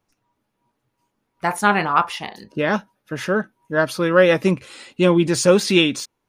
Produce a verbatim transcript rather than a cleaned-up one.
that's not an option. Yeah, for sure. You're absolutely right. I think, you know, we dissociate